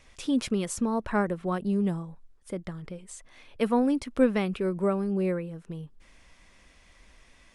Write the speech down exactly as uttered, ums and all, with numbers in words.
"Teach me a small part of what you know," said Dantes, "if only to prevent your growing weary of me."